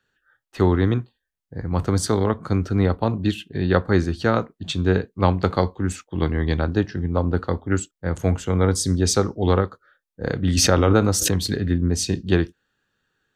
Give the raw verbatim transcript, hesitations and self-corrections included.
teoremin, eee, matematiksel olarak kanıtını yapan bir, eee, yapay zekâ. İçinde lambda calculus kullanıyor genelde. Çünkü lambda calculus, eee, fonksiyonların simgesel olarak, eee, bilgisayarlarda nasıl temsil edilmesi gerek